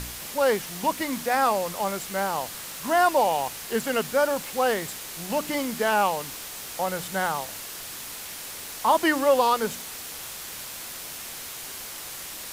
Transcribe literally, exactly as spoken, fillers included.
place looking down on us now. Grandma is in a better place looking down on us now. I'll be real honest